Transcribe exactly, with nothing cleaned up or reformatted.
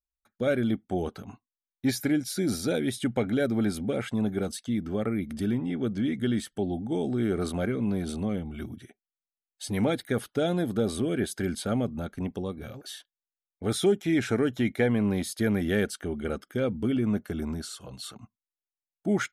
Парили потом. И стрельцы с завистью поглядывали с башни на городские дворы, где лениво двигались полуголые, разморенные зноем люди. Снимать кафтаны в дозоре стрельцам, однако, не полагалось. Высокие и широкие каменные стены Яицкого городка были накалены солнцем. Пушки